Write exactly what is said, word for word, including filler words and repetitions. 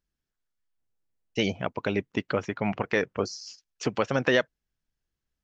Sí, apocalíptico, así como porque, pues, supuestamente ya